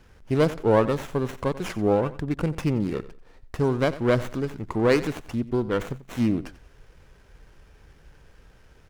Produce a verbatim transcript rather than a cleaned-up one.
He left orders for the Scottish war to be continued, till that restless and courageous people were subdued.